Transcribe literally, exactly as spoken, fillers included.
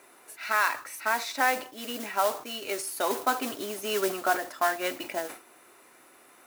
Hacks. Hashtag eating healthy is so fucking easy when you got a Target because